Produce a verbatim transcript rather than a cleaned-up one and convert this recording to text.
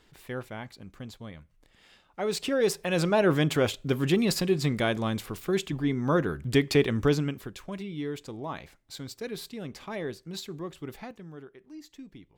Fairfax, and Prince William. I was curious, and as a matter of interest, the Virginia Sentencing Guidelines for first-degree murder dictate imprisonment for twenty years to life. So instead of stealing tires, Mister Brooks would have had to murder at least two people.